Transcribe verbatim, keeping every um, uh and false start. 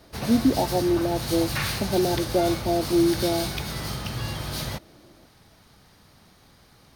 دیدی آقا میلاد رو که همه رو جمع کرده اینجا؟